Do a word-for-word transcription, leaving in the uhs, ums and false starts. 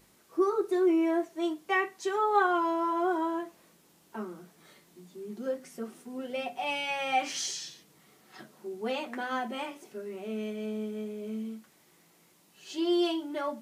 Who do you think that you are? Uh, you look so foolish with my best friend. She ain't no